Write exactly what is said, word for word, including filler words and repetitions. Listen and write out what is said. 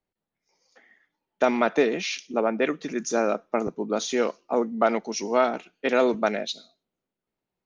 Tanmateix, la bandera utilitzada per la població albanokosovar era l'albanesa.